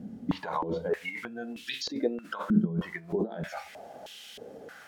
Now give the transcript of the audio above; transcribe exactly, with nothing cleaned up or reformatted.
sich daraus ergebenden witzigen, doppeldeutigen oder einfachen.